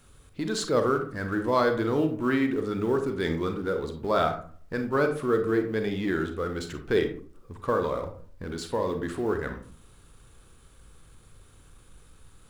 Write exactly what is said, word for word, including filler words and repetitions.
He discovered and revived an old breed of the north of England that was black, and bred for a great many years by Mister Pape of Carlisle and his father before him.